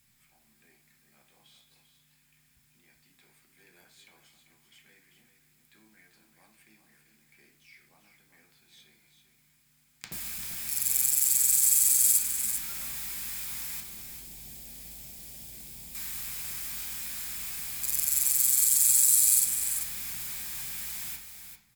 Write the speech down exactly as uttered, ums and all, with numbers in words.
van Lake Ladost Niatito Villa zelfs nog geschreven. Two males and one female in the cage. One of the males is singing.